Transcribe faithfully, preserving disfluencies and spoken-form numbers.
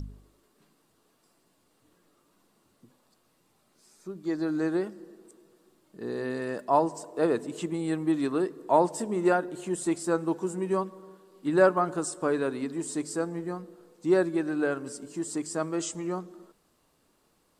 Su gelirleri e, alt, evet iki bin yirmi bir yılı altı milyar iki yüz seksen dokuz milyon, İller Bankası payları yedi yüz seksen milyon, diğer gelirlerimiz iki yüz seksen beş milyon.